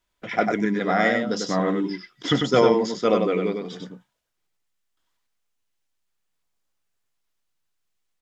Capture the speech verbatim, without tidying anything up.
حد من اللي معايا بس ما عملوش مستوى نص ثلاث درجات اصلا.